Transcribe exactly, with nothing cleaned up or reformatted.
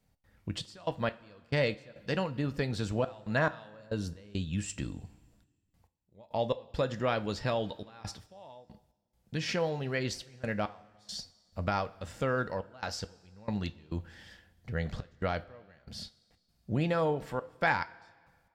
which itself might be okay, except they don't do things as well now as they used to. Although a pledge drive was held last fall, this show only raised three hundred dollars, about a third or less of what we normally do during pledge drive programs. We know for a fact